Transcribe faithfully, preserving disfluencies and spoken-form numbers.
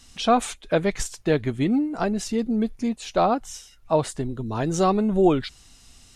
Wirtschaft erwächst der Gewinn eines jeden Mitgliedstaats aus dem gemeinsamen Wohlstand.